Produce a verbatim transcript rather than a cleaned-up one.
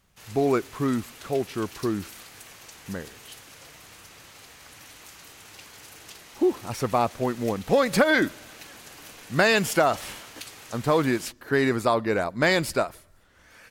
bulletproof, culture-proof marriage. Whew, I survived point one. Point two, man stuff. I'm told you it's creative as I'll get out. Man stuff.